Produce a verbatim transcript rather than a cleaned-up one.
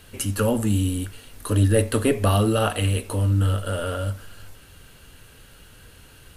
ti trovi con il letto che balla e con eh,